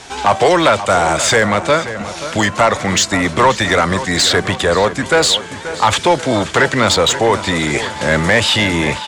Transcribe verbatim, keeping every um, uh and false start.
Από όλα τα θέματα που υπάρχουν στην πρώτη γραμμή της επικαιρότητας, αυτό που πρέπει να σας πω ότι ε, με έχει